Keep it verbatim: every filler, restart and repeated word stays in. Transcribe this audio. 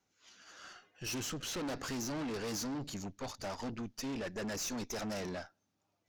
Je soupçonne à présent les raisons qui vous portent à redouter la damnation éternelle.